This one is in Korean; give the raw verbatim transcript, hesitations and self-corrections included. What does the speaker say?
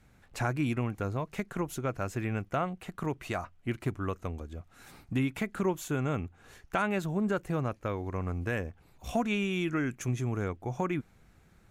자기 이름을 따서 케크롭스가 다스리는 땅 케크로피아 이렇게 불렀던 거죠. 근데 이 케크롭스는 땅에서 혼자 태어났다고 그러는데 허리를 중심으로 해갖고 허리